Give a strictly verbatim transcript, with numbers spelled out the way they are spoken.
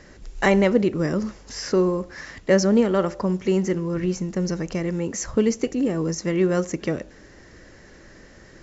I never did well, so there was only a lot of complaints and worries in terms of academics. Holistically, I was very well secured.